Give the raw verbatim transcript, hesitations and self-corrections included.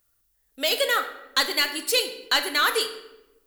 మేఘనా, అది నాకిచ్చేయ్, అది నాది.